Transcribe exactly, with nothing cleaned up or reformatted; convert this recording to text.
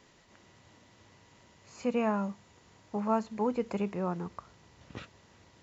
сериал у вас будет ребенок